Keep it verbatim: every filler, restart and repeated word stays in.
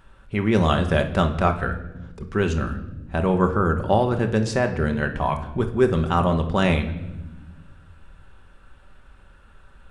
He realized that Dunk Tucker, the prisoner, had overheard all that had been said during their talk with Witham out on the plain.